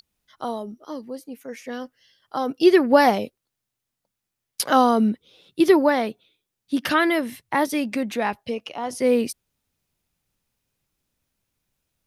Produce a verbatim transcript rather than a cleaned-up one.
Um, oh, wasn't he first round? Um, either way, um, either way, he kind of as a good draft pick, as a